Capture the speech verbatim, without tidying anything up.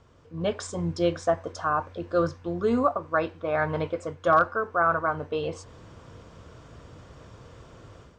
Mix and Digs at the top. It goes blue right there, and then it gets a darker brown around the base.